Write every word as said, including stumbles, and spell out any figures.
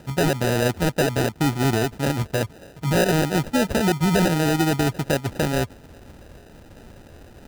Please read it.